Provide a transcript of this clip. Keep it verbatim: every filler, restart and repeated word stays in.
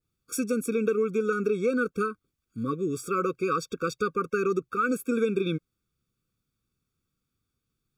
Oxygen cylinder ಉಳ್ದಿಲ್ಲ ಅಂದ್ರೆ ಏನರ್ಥ? ಮಗು ಉಸಿರಾಡೋಕೆ ಅಷ್ಟು ಕಷ್ಟ ಪಡ್ತಾ ಇರೋದು ಕಾಣಿಸ್ತಿಲ್ವೇನ್ರಿ ನಿಮ್?